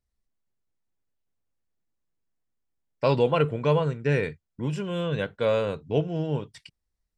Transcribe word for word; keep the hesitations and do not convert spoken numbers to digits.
나도 너 말에 공감하는데 요즘은 약간 너무 특히